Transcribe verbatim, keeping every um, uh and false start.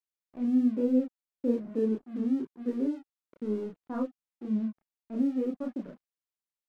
and they said they will be willing to help in any way possible.